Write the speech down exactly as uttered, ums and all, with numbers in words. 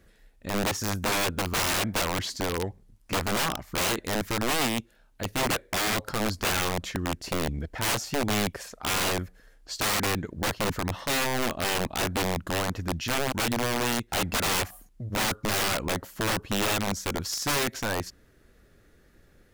And this is the, the vibe that we're still giving off, right? And for me, I think it all comes down to routine. The past few weeks, I've started working from home. Um, I've been going to the gym regularly. I get off work now at like four p.m. instead of six, and I